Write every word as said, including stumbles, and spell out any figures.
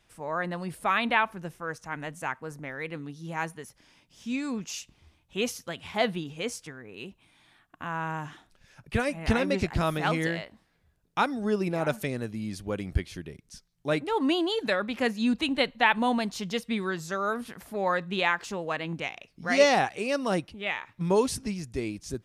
for. And then we find out for the first time that Zach was married, and he has this huge, his, like heavy history. Uh, can I can I, I make just, a comment here? It. I'm really not yeah. a fan of these wedding picture dates. Like, no, me neither, because you think that that moment should just be reserved for the actual wedding day, right? Yeah, and like yeah. most of these dates that